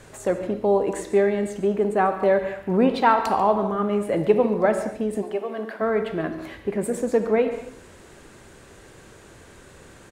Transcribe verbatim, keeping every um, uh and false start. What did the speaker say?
So people, experienced vegans out there, reach out to all the mommies and give them recipes and give them encouragement, because this is a great